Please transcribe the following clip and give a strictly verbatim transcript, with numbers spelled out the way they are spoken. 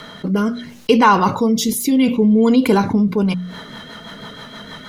e dava concessioni ai comuni che la componevano.